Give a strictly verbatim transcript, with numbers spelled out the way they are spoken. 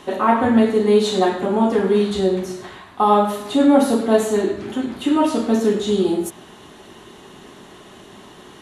The hypermethylation, like promoter regions of tumor suppressor, tumor suppressor genes.